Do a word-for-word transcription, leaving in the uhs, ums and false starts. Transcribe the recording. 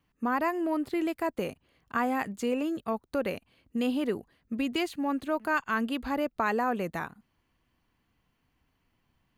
ᱢᱟᱨᱟᱝ ᱢᱚᱱᱛᱨᱤ ᱞᱮᱠᱟᱛᱮ ᱟᱭᱟᱜ ᱡᱮᱞᱮᱧ ᱚᱠᱛᱚ ᱨᱮ ᱱᱮᱦᱨᱩ ᱵᱤᱫᱮᱥ ᱢᱚᱱᱛᱨᱚᱠᱟᱜ ᱟᱸᱜᱤᱵᱷᱟᱨᱮ ᱯᱟᱞᱟᱣ ᱞᱮᱫᱟ ᱾